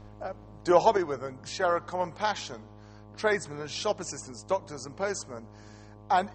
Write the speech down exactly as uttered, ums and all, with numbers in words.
uh, do a hobby with and share a common passion. Tradesmen and shop assistants, doctors and postmen. And